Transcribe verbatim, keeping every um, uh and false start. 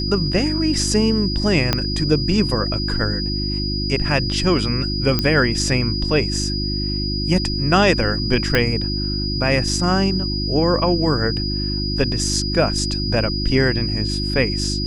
The very same plan to the beaver occurred. It had chosen the very same place. Yet neither betrayed, by a sign or a word, the disgust that appeared in his face.